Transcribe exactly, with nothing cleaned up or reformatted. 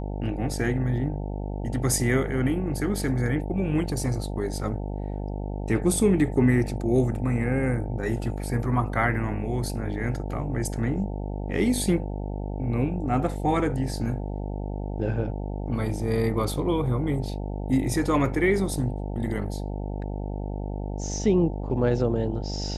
Não consegue, imagina. E tipo assim, eu, eu nem, não sei você, mas eu nem como muito assim essas coisas, sabe? Tenho o costume de comer, tipo, ovo de manhã, daí, tipo, sempre uma carne no almoço, na janta e tal, mas também é isso, sim. Não, nada fora disso, né? Aham. Mas é igual você falou, realmente. E, e você toma três ou cinco miligramas? Cinco, mais ou menos.